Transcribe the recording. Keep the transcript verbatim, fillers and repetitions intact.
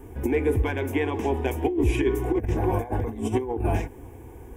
Niggas better get up off that bullshit quick.